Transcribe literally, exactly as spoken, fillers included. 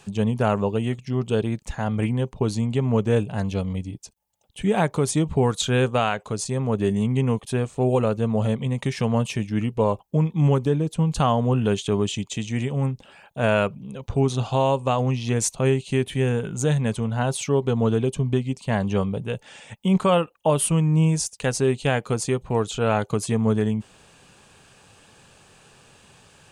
یعنی در واقع یک جور دارید تمرین پوزینگ مدل انجام میدید. توی عکاسی پورتره و عکاسی مدلینگ نکته فوق‌العاده مهم اینه که شما چجوری با اون مدلتون تعامل داشته باشید، چجوری اون پوزها و اون ژست هایی که توی ذهنتون هست رو به مدلتون بگید که انجام بده. این کار آسون نیست. کسایی که عکاسی پورتره، عکاسی مدلینگ